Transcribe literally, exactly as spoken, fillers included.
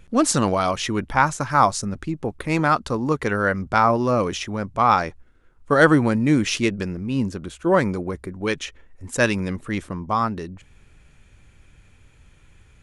Once in a while she would pass a house, and the people came out to look at her and bow low as she went by, for everyone knew she had been the means of destroying the wicked witch and setting them free from bondage.